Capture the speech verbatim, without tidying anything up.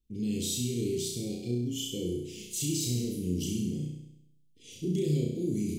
Na Sierra está Augusto, císařovnou Říma. Uběhlo pouhých